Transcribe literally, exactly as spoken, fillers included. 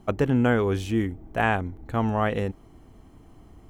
I didn't know it was you. Damn, come right in.